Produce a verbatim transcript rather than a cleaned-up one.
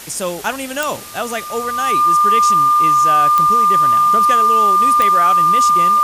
So, I don't even know. That was like overnight. This prediction is uh, completely different now. Trump's got a little newspaper out in Michigan.